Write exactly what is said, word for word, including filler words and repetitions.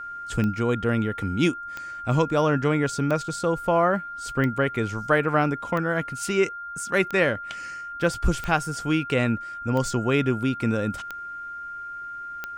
to enjoy during your commute. I hope y'all are enjoying your semester so far. Spring break is right around the corner. I can see it. It's right there. Just pushed past this week and the most awaited week in the entire